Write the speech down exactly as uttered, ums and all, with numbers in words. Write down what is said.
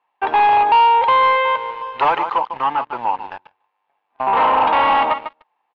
Dorico non a bemolle.